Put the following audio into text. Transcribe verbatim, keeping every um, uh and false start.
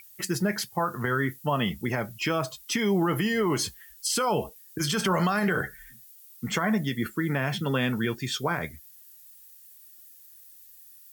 this next part very funny. We have just two reviews. So this is just a reminder. I'm trying to give you free National Land Realty swag.